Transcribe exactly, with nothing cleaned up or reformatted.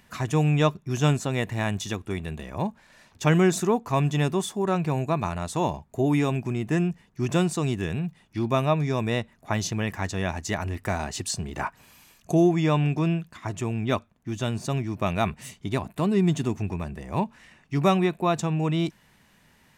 가족력 유전성에 대한 지적도 있는데요. 젊을수록 검진에도 소홀한 경우가 많아서 고위험군이든 유전성이든 유방암 위험에 관심을 가져야 하지 않을까 싶습니다. 고위험군, 가족력, 유전성 유방암, 이게 어떤 의미인지도 궁금한데요. 유방외과 전문의